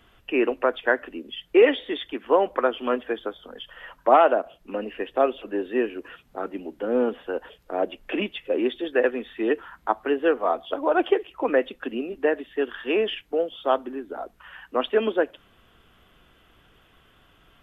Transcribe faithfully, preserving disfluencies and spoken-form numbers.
queiram praticar crimes. Estes que vão para as manifestações para manifestar o seu desejo ah, de mudança, ah, de crítica, estes devem ser ah, preservados. Agora, aquele que comete crime deve ser responsabilizado. Nós temos aqui